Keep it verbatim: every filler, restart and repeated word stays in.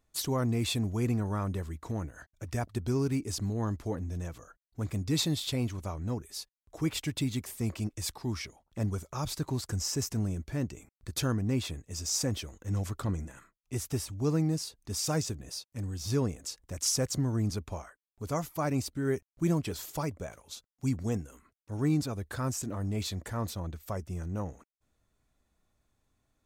To our nation waiting around every corner, adaptability is more important than ever. When conditions change without notice, quick strategic thinking is crucial. And with obstacles consistently impending, determination is essential in overcoming them. It's this willingness, decisiveness, and resilience that sets Marines apart. With our fighting spirit, we don't just fight battles, we win them. Marines are the constant our nation counts on to fight the unknown.